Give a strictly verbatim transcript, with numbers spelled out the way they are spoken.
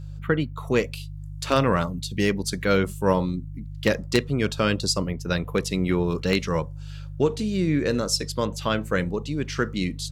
pretty quick turnaround to be able to go from get dipping your toe into something to then quitting your day job. What do you, in that six month time frame, what do you attribute